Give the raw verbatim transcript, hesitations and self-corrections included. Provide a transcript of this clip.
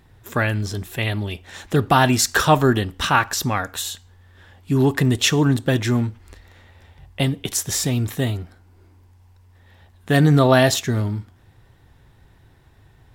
friends and family, their bodies covered in pox marks. You look in the children's bedroom, and it's the same thing. Then in the last room,